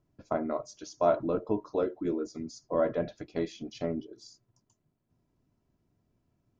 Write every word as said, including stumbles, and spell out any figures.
identify knots despite local colloquialisms or identification changes.